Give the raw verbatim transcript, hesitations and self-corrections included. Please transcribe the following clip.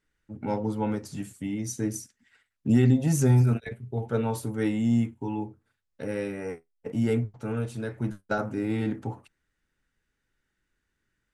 em alguns momentos difíceis. E ele dizendo, né, que o corpo é nosso veículo, é, e é importante, né, cuidar dele, porque